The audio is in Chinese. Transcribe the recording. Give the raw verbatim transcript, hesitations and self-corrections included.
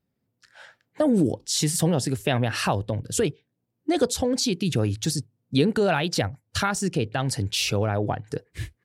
那我其实从小是个非常非常好动的，所以那个充气地球仪就是严格来讲它是可以当成球来玩的。